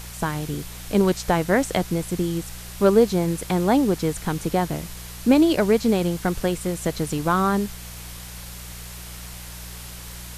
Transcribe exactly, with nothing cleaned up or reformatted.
society in which diverse ethnicities, religions, and languages come together, many originating from places such as Iran,